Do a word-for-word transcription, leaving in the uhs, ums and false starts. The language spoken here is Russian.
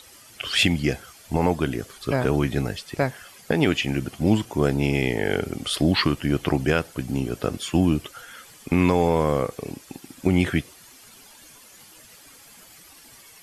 в семье много лет, в цирковой так. династии. Так. Они очень любят музыку, они слушают ее, трубят под нее, танцуют. Но у них ведь